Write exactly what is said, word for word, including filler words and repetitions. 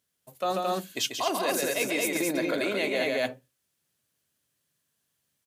és az lesz az egész streamnek a lényege,